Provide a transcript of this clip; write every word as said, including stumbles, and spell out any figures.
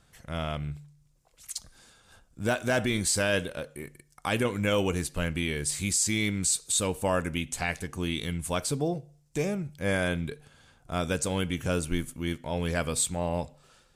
Um, that that being said, uh, I don't know what his plan B is. He seems so far to be tactically inflexible, Dan, and uh, that's only because we've we've only have a small